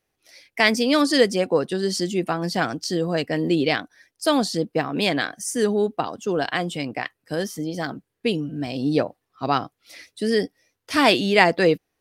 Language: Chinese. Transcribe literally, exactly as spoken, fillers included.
感情用事的结果就是失去方向、智慧跟力量。纵使表面啊似乎保住了安全感，可是实际上并没有，好不好？就是太依赖对方，